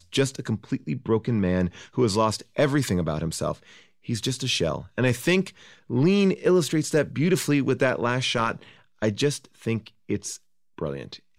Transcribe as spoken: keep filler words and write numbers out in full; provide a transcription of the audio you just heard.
just a completely broken man who has lost everything about himself. He's just a shell. And I think Lean illustrates that beautifully with that last shot. I just think it's brilliant.